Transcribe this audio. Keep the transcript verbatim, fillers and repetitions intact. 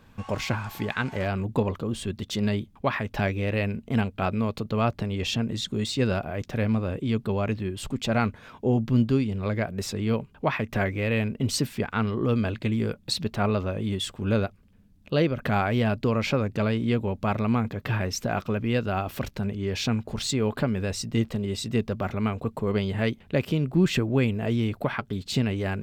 qorshaha fiican ee aanu gobolka u soo dejinay waxay taageereen inaan qaadno toddobaatan iyo shan isgoysyada ay tareemada iyo gawaaridu isku jaraan oo bundooyin laga dhisayo waxay taageereen in si fiican loo maalgeliyo isbitaalada iyo iskuullada Labourka ayaa doorashada galay iyagoo baarlamaanka ka haysta aqlabiyada afartan iyo shan kursi oo ka mid ah siddeetan iyo siddeed baarlamaanku ka kooban yahay laakiin guusha weyn ayay ku xaqiijinayaan